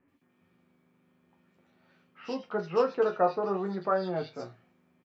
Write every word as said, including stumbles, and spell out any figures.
Шутка Джокера, которую вы не поймете.